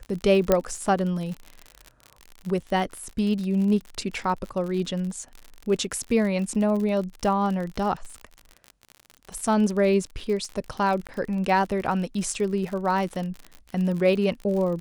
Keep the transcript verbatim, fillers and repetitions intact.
the day broke suddenly, with that speed unique to tropical regions, which experience no real dawn or dusk. The sun's rays pierced the cloud curtain gathered on the easterly horizon, and the radiant orb